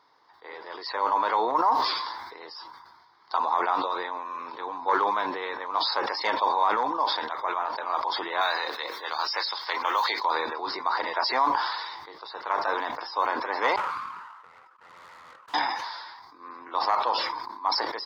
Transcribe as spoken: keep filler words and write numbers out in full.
eh, del liceo número uno. Es, estamos hablando de un, de un volumen de, de unos setecientos alumnos, en la cual van a tener la posibilidad de, de, de los accesos tecnológicos de, de última generación. Esto se trata de una impresora en tres D. Los datos más específicos